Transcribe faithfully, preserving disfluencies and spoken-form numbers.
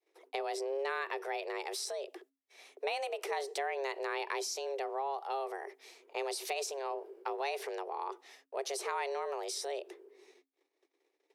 It was not a great night of sleep, mainly because during that night I seemed to roll over and was facing a- away from the wall, which is how I normally sleep.